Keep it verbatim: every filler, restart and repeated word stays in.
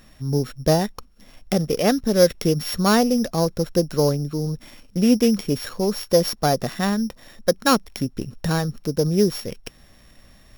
moved back, and the Emperor came smiling out of the drawing-room, leading his hostess by the hand, but not keeping time to the music.